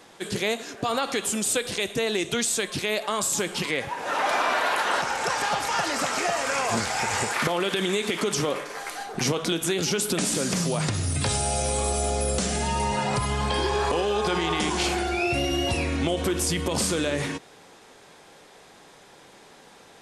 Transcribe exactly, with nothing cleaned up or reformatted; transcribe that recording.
secret pendant que tu me secrétais les deux secrets en secret. Ça va faire, les secrets, là! Bon, là, Dominique, écoute, je vais, je vais te le dire juste une seule fois. Oh, Dominique, mon petit porcelet.